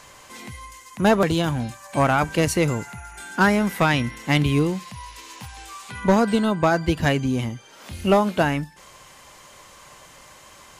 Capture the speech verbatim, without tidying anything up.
मैं बढ़िया हूँ और आप कैसे हो? I am fine and you? बहुत दिनों बाद दिखाई दिए हैं। Long time.